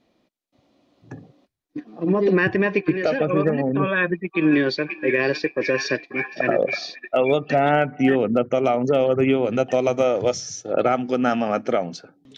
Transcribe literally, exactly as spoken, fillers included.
म त म्याथमेटिक किन्ने सर, अब पनि तल आएपछि किन्ने हो सर, एघार सय पचास साठीमा फाइनान्स। अब कहाँ त्यो भन्दा तल आउँछ, अब त यो भन्दा तल त बस रामको नाममा मात्र आउँछ।